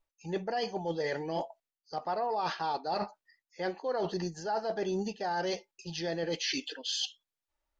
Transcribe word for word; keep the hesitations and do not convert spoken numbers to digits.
In ebraico moderno la parola hadar è ancora utilizzata per indicare il genere Citrus.